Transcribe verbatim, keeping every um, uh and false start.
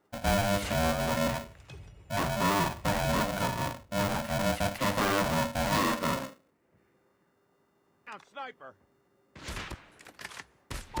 Sniper.